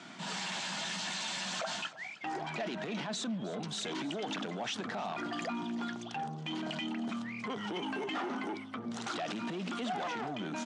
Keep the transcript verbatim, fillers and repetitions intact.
Daddy Pig has some warm, soapy water to wash the car. Daddy Pig is washing the roof.